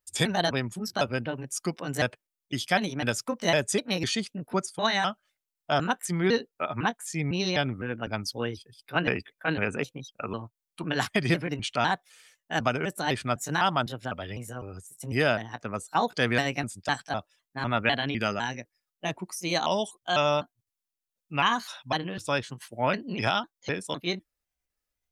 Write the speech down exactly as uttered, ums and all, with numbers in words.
Sind wir da im Fußballwetter mit Scoop und Sepp. Ich kann nicht mehr. Der Scoop, der erzählt mir Geschichten kurz vorher. Äh, Maximil, äh, Maximilian will da ganz ruhig. Ich kann, ich kann das echt nicht. Also, tut mir leid hier für den Start. Äh, bei der österreichischen Nationalmannschaft, aber ich so, was ist denn hier? Er hatte was raucht der wieder den ganzen Tag da. Nach einer Niederlage. Da guckst du hier auch äh, nach bei den österreichischen Freunden. Ja, der ist auf jeden